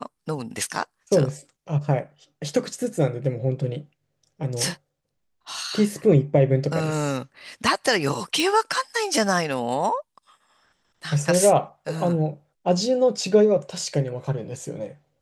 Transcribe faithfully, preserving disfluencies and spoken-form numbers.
あ飲むんですかその、そうです。あ、はい。ひ一口ずつなんで、でも本当に。あの、ティースプーン一杯分とうかです。ん。だったら余計わかんないんじゃないの？なあんかす、それが、うん。あの、味の違いは確かにわかるんですよね。